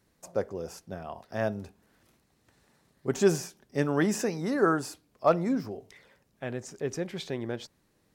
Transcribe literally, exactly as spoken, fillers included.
prospect list now, and which is in recent years unusual. And it's it's interesting you mentioned